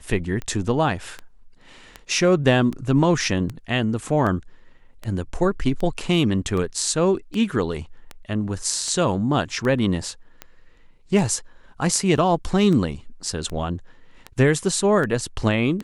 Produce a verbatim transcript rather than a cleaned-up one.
figure to the life, showed them the motion and the form, and the poor people came into it so eagerly and with so much readiness. "Yes, I see it all plainly," says one. "There's the sword as plain